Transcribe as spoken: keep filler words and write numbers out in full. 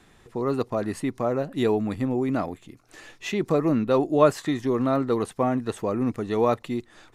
په ورځ د پالیسي په اړه یوه مهمه وینا وکړي. شي پرون د وال سټریټ ژورنال د ورځپاڼې د سوالونو په جواب کې